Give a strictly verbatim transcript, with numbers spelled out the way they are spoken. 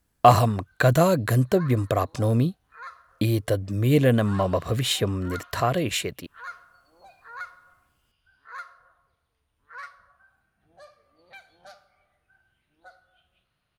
अहं कदा गन्तव्यं प्राप्नोमि? एतद् मेलनं मम भविष्यं निर्धारयिष्यति।